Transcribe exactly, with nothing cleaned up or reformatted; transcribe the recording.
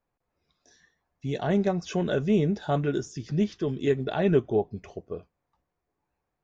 Wie eingangs schon erwähnt, handelt es sich nicht um irgendeine Gurkentruppe.